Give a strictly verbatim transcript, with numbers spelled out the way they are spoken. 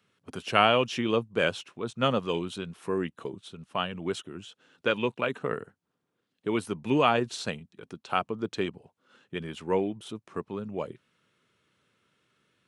But the child she loved best was none of those in furry coats and fine whiskers that looked like her. It was the blue-eyed saint at the top of the table, in his robes of purple and white.